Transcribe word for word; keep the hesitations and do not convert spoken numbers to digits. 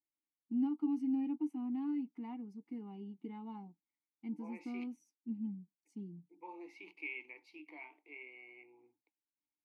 No, como si no hubiera pasado nada y claro, eso quedó ahí grabado. Vos Entonces decís, todos, ujú, sí. vos decís que la chica,